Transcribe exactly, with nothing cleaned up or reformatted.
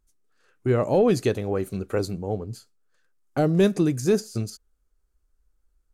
We are always getting away from the present moment. Our mental existence